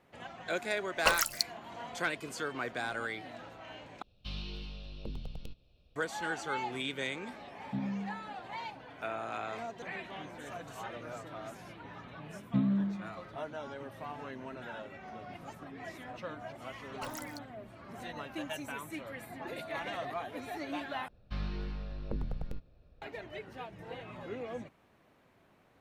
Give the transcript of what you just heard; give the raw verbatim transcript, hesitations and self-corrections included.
Okay, we're back. Trying to conserve my battery. Parishioners are leaving. Uh, oh no, they were following one of the, the church ushers. Seemed like the head bouncer. I know, right. I got a big job today.